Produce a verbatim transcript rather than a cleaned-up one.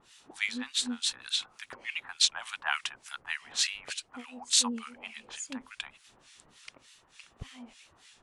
For these instances, the communicants never doubted that they received the Lord's Supper in its integrity.